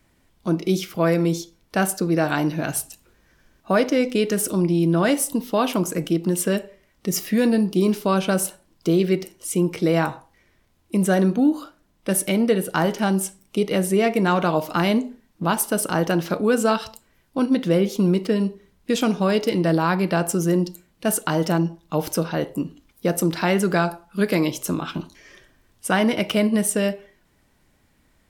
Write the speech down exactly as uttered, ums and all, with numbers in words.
Und ich freue mich, dass du wieder reinhörst. Heute geht es um die neuesten Forschungsergebnisse des führenden Genforschers David Sinclair. In seinem Buch Das Ende des Alterns geht er sehr genau darauf ein, was das Altern verursacht und mit welchen Mitteln wir schon heute in der Lage dazu sind, das Altern aufzuhalten, ja zum Teil sogar rückgängig zu machen. Seine Erkenntnisse